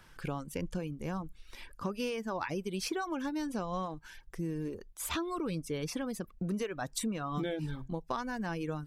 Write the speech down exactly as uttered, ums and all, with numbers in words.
그런 센터인데요. 거기에서 아이들이 실험을 하면서 그 상으로 이제 실험에서 문제를 맞추면 네네. 뭐 바나나 이런